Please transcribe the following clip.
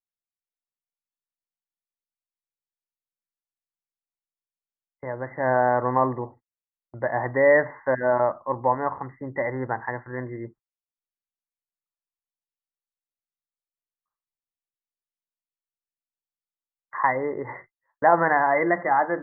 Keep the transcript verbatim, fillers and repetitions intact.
يا باشا رونالدو بأهداف آه، أربعمائة وخمسين تقريبا، حاجة في الرينج دي. حقيقي. لا، ما انا قايل لك عدد